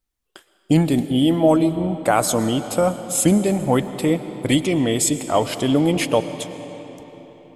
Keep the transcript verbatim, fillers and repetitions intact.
In dem ehemaligen Gasometer finden heute regelmäßig Ausstellungen statt.